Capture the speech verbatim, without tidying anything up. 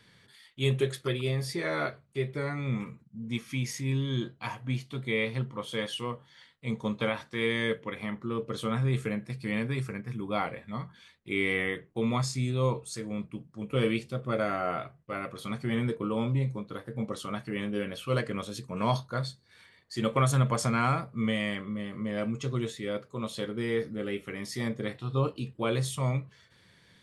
Y en tu experiencia, ¿qué tan difícil has visto que es el proceso? Encontraste, por ejemplo, personas de diferentes que vienen de diferentes lugares, ¿no? Eh, ¿cómo ha sido, según tu punto de vista, para, para personas que vienen de Colombia, en contraste con personas que vienen de Venezuela, que no sé si conozcas? Si no conoces, no pasa nada. Me, me- me da mucha curiosidad conocer de, de la diferencia entre estos dos y cuáles son